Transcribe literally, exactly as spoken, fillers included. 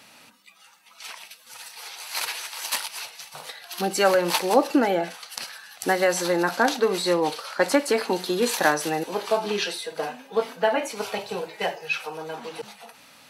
Мы делаем плотное, навязывая на каждый узелок, хотя техники есть разные. Вот поближе сюда. Вот давайте вот таким вот пятнышком она будет.